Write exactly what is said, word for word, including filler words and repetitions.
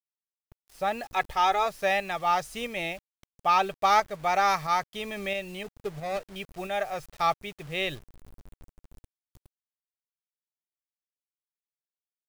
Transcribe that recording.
सन् अठारह सए नबासीमे पाल्पाक बड़ा हाकिममे नियुक्त भऽ ई पुनर्स्थापित भेल।